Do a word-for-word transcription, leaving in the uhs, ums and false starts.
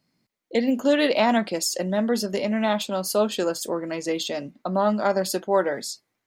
It included anarchists and members of the International Socialist Organization, among other supporters.